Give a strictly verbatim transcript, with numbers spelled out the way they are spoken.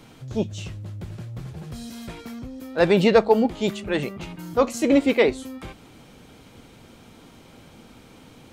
kit. Ela é vendida como kit pra gente. Então o que significa isso?